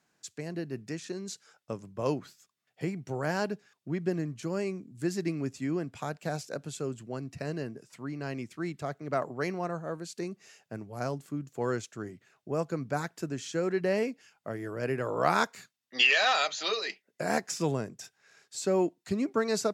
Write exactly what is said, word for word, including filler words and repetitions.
expanded editions of both. Hey, Brad, we've been enjoying visiting with you in podcast episodes one ten and three ninety-three, talking about rainwater harvesting and wild food forestry. Welcome back to the show today. Are you ready to rock? Yeah, absolutely. Excellent. So can you bring us up